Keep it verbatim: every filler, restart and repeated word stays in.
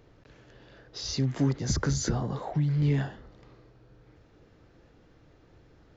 сегодня сказала хуйня